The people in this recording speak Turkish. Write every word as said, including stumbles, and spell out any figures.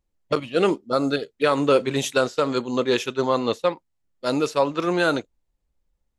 Tabii canım, ben de bir anda bilinçlensem ve bunları yaşadığımı anlasam ben de saldırırım yani.